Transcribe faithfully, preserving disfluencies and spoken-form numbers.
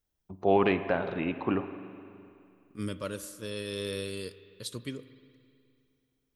Pobre y tan ridículo. Me parece estúpido.